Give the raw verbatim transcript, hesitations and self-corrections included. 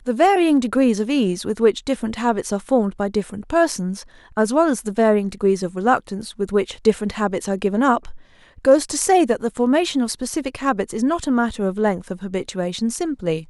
The varying degrees of ease with which different habits are formed by different persons, as well as the varying degrees of reluctance with which different habits are given up, goes to say that the formation of specific habits is not a matter of length of habituation simply.